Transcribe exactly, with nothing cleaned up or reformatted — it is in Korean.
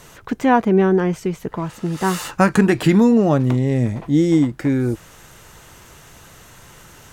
구체화되면 알 수 있을 것 같습니다. 아 근데 김웅 의원이 이 그